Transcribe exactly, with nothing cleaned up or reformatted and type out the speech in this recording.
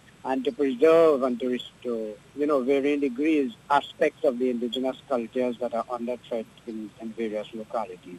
and to preserve and to restore, you know, varying degrees, aspects of the indigenous cultures that are under threat in, in various localities.